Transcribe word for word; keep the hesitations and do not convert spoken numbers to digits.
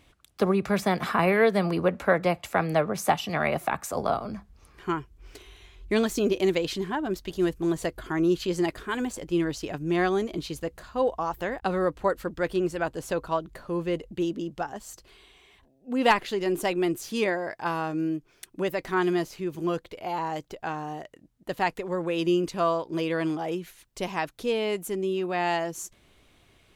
three percent higher than we would predict from the recessionary effects alone. Huh. You're listening to Innovation Hub. I'm speaking with Melissa Kearney. She is an economist at the University of Maryland, and she's the co-author of a report for Brookings about the so-called COVID baby bust. We've actually done segments here um, with economists who've looked at uh, the fact that we're waiting till later in life to have kids in the U S